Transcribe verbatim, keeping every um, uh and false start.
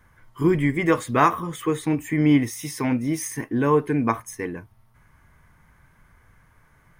Rue du Widersbach, soixante-huit mille six cent dix Lautenbachzell